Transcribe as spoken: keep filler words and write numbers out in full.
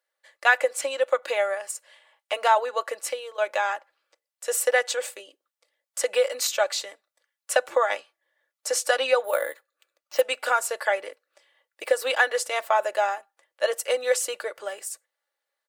God, continue to prepare us. And God, we will continue, Lord God, to sit at your feet, to get instruction, to pray, to study your word, to be consecrated. Because we understand, Father God, that it's in your secret place